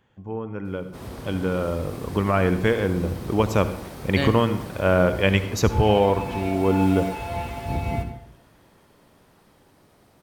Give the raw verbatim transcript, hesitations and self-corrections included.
بون ال ال قول معي الواتساب يعني يكونون آه يعني سبورت وال